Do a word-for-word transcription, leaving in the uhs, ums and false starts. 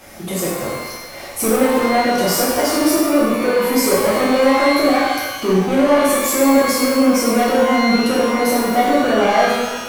dicho sector. Si una actividad rechazada es un ciclo de beneficio o comunidad cautelar que impide la recepción de residuos domiciliarios en un dicho régimen sanitario, pero a la vez